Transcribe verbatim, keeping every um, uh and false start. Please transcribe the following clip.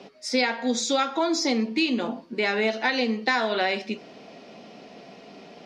se acusó a Cosentino de haber alentado la destitución